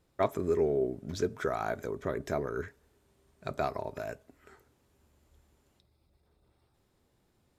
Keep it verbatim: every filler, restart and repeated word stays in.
Off the little zip drive that would probably tell her about all that.